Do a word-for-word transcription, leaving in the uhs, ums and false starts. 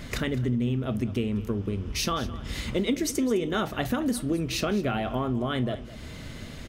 kind of the name of the game for Wing Chun. And interestingly enough, I found this Wing Chun guy online that